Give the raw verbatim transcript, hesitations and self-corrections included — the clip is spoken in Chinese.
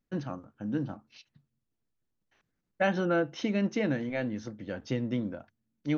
正常的，很正常。但是呢，T 跟键呢，应该你是比较坚定的，因